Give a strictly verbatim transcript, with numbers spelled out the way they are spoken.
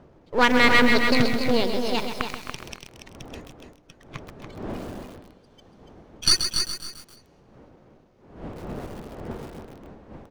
Warna rambutnya lucu ya guys ya.